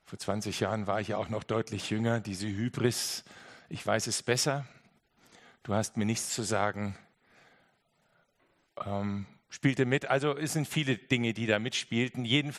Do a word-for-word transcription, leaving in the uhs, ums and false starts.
Vor zwanzig Jahren war ich ja auch noch deutlich jünger, diese Hybris, ich weiß es besser, du hast mir nichts zu sagen, ähm, spielte mit. Also es sind viele Dinge, die da mitspielten. Jeden,